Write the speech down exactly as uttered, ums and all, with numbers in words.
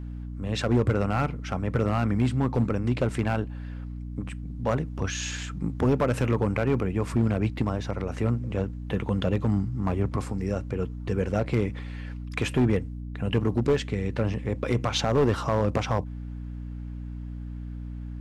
me he sabido perdonar, o sea, me he perdonado a mí mismo, y comprendí que al final, vale, pues puede parecer lo contrario, pero yo fui una víctima de esa relación, ya te lo contaré con mayor profundidad, pero de verdad que, que estoy bien, que no te preocupes, que he, trans- he, he pasado, he dejado, he pasado